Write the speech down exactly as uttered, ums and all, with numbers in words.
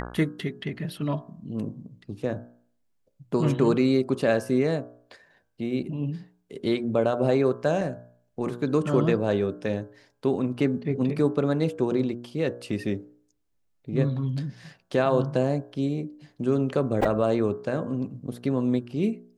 ठीक ठीक ठीक है, सुनो। हम्म, ठीक है। तो हम्म हम्म स्टोरी ये कुछ ऐसी है कि हम्म, एक बड़ा भाई होता है और उसके दो छोटे हाँ, भाई होते हैं। तो उनके ठीक उनके ठीक। ऊपर मैंने स्टोरी लिखी है अच्छी सी। ठीक है। हम्म हम्म हम्म, क्या हाँ, होता है कि जो उनका बड़ा भाई होता है उन उसकी मम्मी की